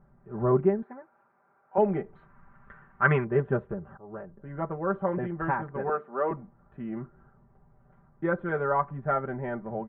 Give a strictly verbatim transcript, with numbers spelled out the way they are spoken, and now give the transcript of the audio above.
Road games, you mean? Home games. I mean, they've just been horrendous. So you've got the worst home they've team versus the worst road team. Yesterday, the Rockies have it in hand the whole